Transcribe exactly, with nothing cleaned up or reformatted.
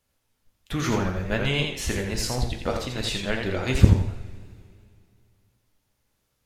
Toujours la même année, c'est la naissance du Parti national de la Réforme.